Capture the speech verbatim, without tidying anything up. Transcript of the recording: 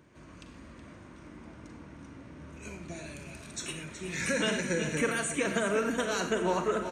Keras kan, ada